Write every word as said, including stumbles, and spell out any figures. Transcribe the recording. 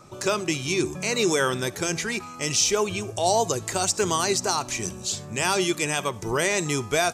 come to you anywhere in the country and show you all the customized options. Now you can have a brand new bathroom